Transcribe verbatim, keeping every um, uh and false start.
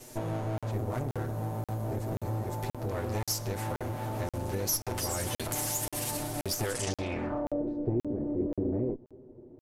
Do you wonder if, if people are this different and this divided? Is there any statement you can make